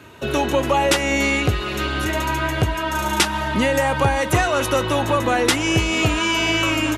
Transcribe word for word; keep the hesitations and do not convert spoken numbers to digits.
Тупо болит. Нелепое тело, что тупо болит.